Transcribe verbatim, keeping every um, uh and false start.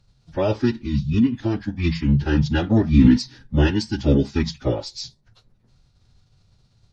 Profit is unit contribution times number of units minus the total fixed costs.